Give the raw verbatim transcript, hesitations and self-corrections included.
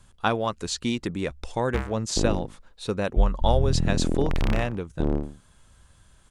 I want the ski to be a part of oneself so that one always has full command of them.